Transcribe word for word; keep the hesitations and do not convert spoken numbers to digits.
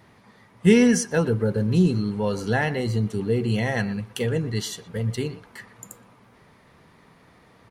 His elder brother Neil was land agent to Lady Anne Cavendish Bentinck.